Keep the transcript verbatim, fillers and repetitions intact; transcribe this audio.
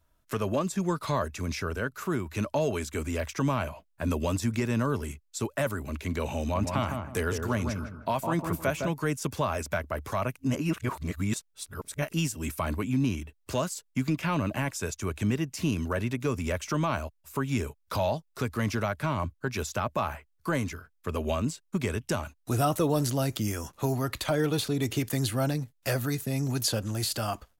For the ones who work hard to ensure their crew can always go the extra mile, and the ones who get in early so everyone can go home on time, there's Grainger, offering professional-grade supplies backed by product easily find what you need. Plus, you can count on access to a committed team ready to go the extra mile for you. Call, click Grainger dot com, or just stop by. Grainger, for the ones who get it done. Without the ones like you, who work tirelessly to keep things running, everything would suddenly stop.